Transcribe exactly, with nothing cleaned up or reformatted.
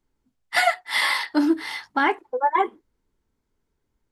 Quá trời quá đất.